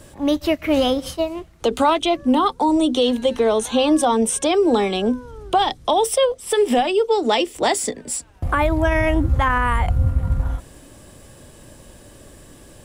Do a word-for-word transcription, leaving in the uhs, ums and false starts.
Make your creation. The project not only gave the girls hands-on STEM learning, but also some valuable life lessons. I learned that